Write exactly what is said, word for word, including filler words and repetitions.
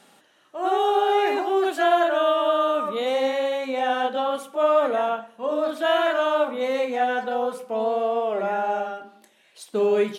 Oj, huzarowie jadą z pola, huzarowie jadą z pola. Stójcie.